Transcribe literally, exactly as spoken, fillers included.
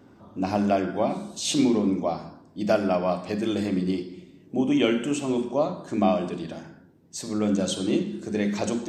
나할랄과 시므론과 이달라와 베들레헴이니 모두 열두 성읍과 그 마을들이라. 스불론 자손이 그들의 가족들